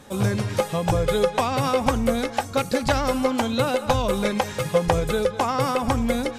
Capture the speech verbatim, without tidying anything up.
हमर पाहुन कठ जामुन लगौलन हमर पाहुन